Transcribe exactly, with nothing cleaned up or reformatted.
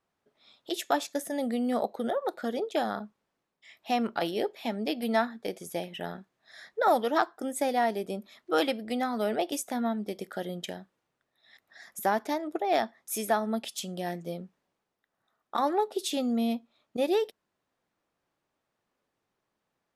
Hiç başkasının günlüğü okunur mu karınca? Hem ayıp hem de günah dedi Zehra. Ne olur hakkınızı helal edin. Böyle bir günahla ölmek istemem dedi karınca. Zaten buraya sizi almak için geldim. Almak için mi? Nereye